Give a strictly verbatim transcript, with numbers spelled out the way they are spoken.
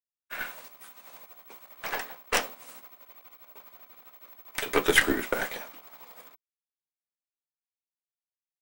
to put the screws back in.